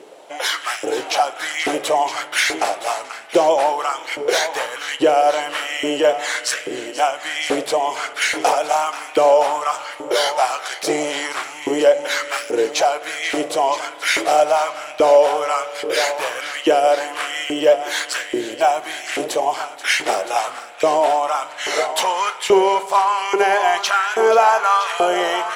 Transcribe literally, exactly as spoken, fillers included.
کبی تو علم دارم دلگر میگه زینبی تو علم دارم وقتی روی مرکبی تو علم دارم دلگر میگه زینبی تو علم دارم تو توفان کربلایی